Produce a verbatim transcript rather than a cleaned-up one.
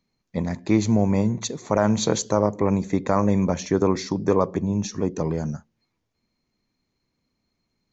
En aquells moments França estava planificant la invasió del sud de la península Italiana.